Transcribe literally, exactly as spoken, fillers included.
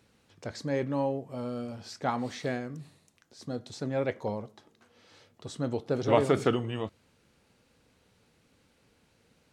Tak jsme jednou uh, s kámošem, jsme, to jsem měl rekord, to jsme otevřeli... dvacet sedm dní.